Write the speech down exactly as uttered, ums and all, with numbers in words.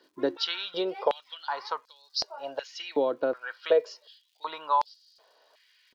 The change in carbon isotopes in the seawater reflects cooling of